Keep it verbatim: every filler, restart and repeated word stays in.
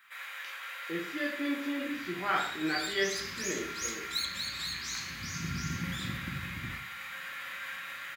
Efie tintin bi si hɔ a nnadeɛ sisi ne nkyɛn.